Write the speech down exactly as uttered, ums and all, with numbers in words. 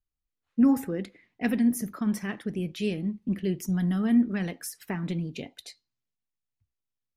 Northward, evidence of contact with the Aegean includes Minoan relics found in Egypt.